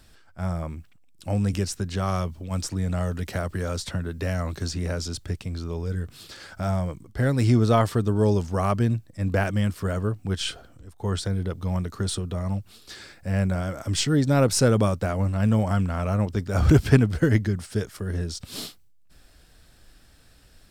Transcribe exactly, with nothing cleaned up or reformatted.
um, only gets the job once Leonardo DiCaprio has turned it down because he has his pickings of the litter. Um, apparently, he was offered the role of Robin in Batman Forever, which, of course, ended up going to Chris O'Donnell. And uh, I'm sure he's not upset about that one. I know I'm not. I don't think that would have been a very good fit for his